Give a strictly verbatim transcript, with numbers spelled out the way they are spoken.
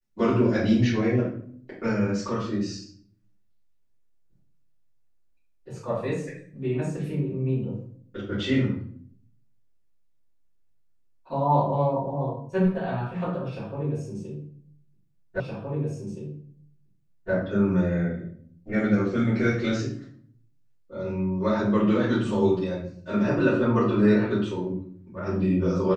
برضو قديم شوية. آه سكارفيس. سكارفيس بيمثل فيه مين ده؟ الباتشينو. اه اه اه تصدق انا في حد رشحه لي بس نسيت. رشحه لي بس نسيت. لا فيلم آه، جامد أوي، فيلم كده كلاسيك. عن واحد برضو رحلة صعود، يعني أنا بحب الأفلام برضو اللي هي رحلة صعود. واحد بيبقى صغير